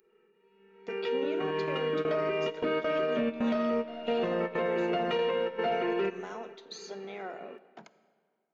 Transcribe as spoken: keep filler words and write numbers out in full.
The communal territory is completely plain and it is located near the Mount Sonero.